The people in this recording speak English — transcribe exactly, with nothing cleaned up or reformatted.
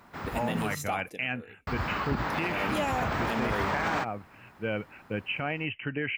And oh then my God! And the tradition yeah. that they have, the the Chinese tradition